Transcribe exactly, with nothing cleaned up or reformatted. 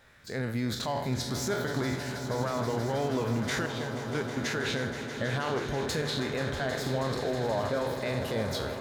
Interviews talking specifically around the role of nutrition, good nutrition, and how it potentially impacts one's overall health and cancer.